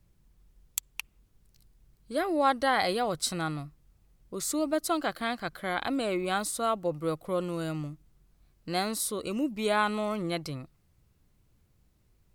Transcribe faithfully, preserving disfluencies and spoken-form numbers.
Yɛnwoa da a ɛyɛ ɔkyena no, osuo bɛtɔ nkakrankakra ama awia nso abɔ berɛ korɔ no ara mu, nanso emu biara no nyɛ den.